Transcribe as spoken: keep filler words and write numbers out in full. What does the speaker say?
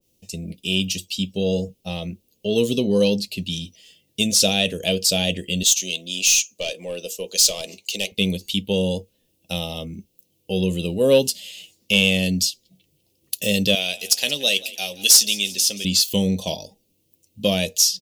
engage with people um, all over the world. It could be inside or outside or industry and niche, but more of the focus on connecting with people um, all over the world. And and uh, it's kind of like uh, listening into somebody's phone call, but